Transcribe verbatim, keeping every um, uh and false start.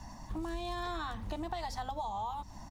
ทำไมอ่ะแกไม่ไปกับฉันแล้วหรอ